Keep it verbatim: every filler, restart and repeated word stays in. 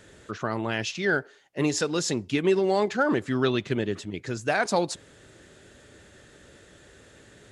first round last year. And he said, listen, give me the long term if you're really committed to me, because that's ultimately